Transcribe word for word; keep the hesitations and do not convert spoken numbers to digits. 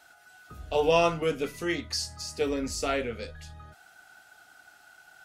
along with the freaks still inside of it.